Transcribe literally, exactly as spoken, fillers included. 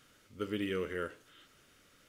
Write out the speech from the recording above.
the video here.